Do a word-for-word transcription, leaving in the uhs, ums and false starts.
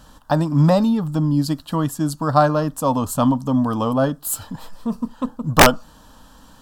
I think many of the music choices were highlights, although some of them were lowlights. But